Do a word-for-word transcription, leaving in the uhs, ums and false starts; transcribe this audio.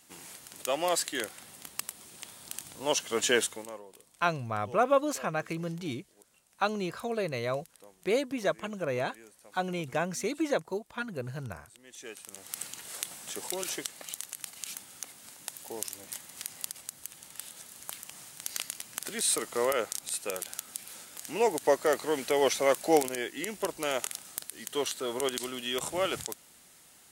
आं माब्लाबाबो सानाखैमोन दि आंनि खावलायनायाव बे बिजाब फानग्राया आंनि गांसे बिजाबखौ फानगोन होनना। триста сороковая сталь. Много пока, кроме того, что раковная и импортная, и то, что вроде бы люди ее хвалят.